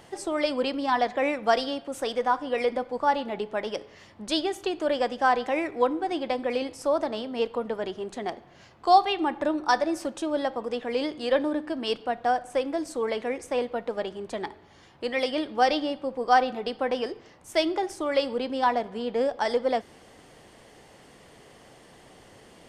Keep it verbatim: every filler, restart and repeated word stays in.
சூளை உரிமையாளர்கள் வரி ஏய்ப்பு செய்ததாக எழுந்த புகாரின் அடிப்படையில் ஜிஎஸ்டி துறை அதிகாரிகள் ஒன்பது இடங்களில் சோதனை மேற்கொண்டு வருகின்றனர். கோவை மற்றும் அதனை சுற்றியுள்ள பகுதிகளில் இருநூறுக்கு மேற்பட்ட செங்கல் சூளைகள் செயல்பட்டு வருகின்றன. இந்நிலையில் வரி ஏய்ப்பு புகாரின் அடிப்படையில் செங்கல் சூளை உரிமையாளர் வீடு, அலுவலக